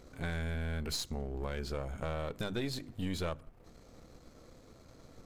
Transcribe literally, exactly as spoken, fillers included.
and a small laser. Uh, now these use up